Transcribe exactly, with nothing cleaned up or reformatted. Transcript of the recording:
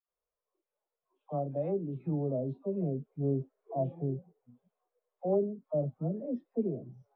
For the end, he would also make use of his own personal experience.